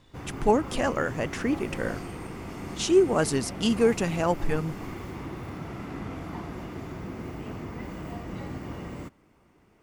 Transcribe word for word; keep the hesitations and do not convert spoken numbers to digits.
poor Keller had treated her. She was as eager to help him.